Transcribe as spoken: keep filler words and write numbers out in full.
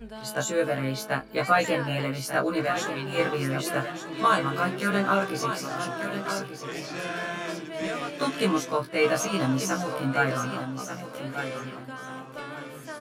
syövereistä ja kaikennielevistä universumin hirviöistä maailmankaikkeuden arkisiksi asukkeudeksi. Tutkimuskohteita siinä missä muutkin taivaan.